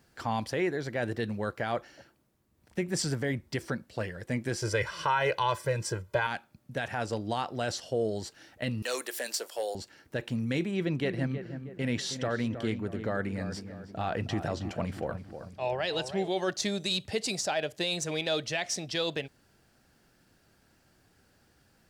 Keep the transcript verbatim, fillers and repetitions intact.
comps. Hey, there's a guy that didn't work out. I think this is a very different player. I think this is a high offensive bat that has a lot less holes and no defensive holes that can maybe even get him in a starting gig with the Guardians uh, in two thousand twenty-four. All right, let's move over to the pitching side of things. And we know Jackson Jobe and